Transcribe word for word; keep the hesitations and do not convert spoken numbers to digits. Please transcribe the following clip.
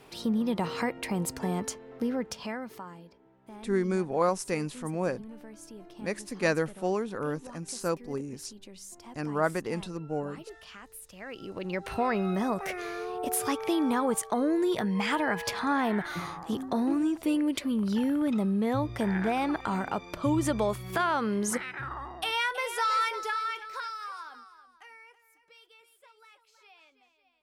He needed a heart transplant. We were terrified. Then to remove oil stains from wood, mix together Fuller's Earth and soap leaves and rub it into the boards. Why do cats stare at you when you're pouring milk? It's like they know it's only a matter of time. The only thing between you and the milk and them are opposable thumbs.